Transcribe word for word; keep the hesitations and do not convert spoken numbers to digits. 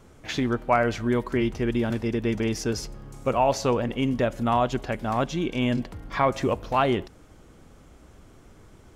actually requires real creativity on a day-to-day basis, but also an in-depth knowledge of technology and how to apply it.